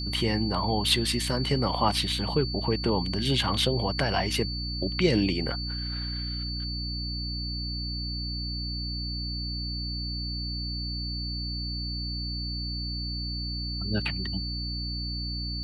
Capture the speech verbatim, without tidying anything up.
天，然后休息三天的话，其实会不会对我们的日常生活带来一些不便利呢？那肯定。